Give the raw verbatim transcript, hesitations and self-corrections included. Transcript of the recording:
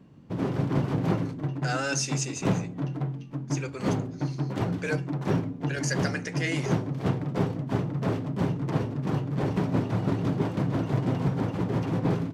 Ah, sí, sí, sí, sí. Sí lo conozco. Pero, pero exactamente qué hizo.